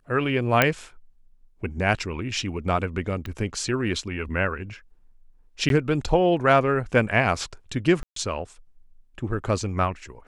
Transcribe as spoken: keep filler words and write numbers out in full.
Early in life, when naturally she would not have begun to think seriously of marriage, she had been told rather than asked to give herself to her cousin Mountjoy.